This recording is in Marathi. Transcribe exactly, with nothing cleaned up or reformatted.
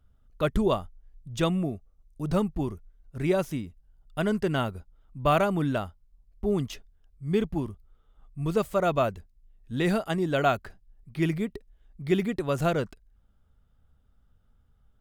कठुआ, जम्मू, उधमपूर, रियासी, अनंतनाग, बारामुल्ला, पूंछ, मिरपूर, मुझफ्फराबाद, लेह आणि लडाख, गिलगिट, गिलगिट वझारत